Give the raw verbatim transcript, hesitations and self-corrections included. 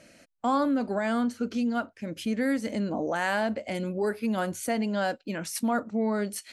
on the ground hooking up computers in the lab and working on setting up, you know, smart boards